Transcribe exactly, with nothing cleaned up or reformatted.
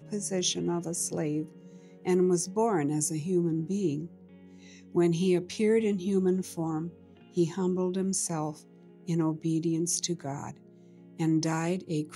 position of a slave and was born as a human being. When he appeared in human form, he humbled himself in obedience to God and died a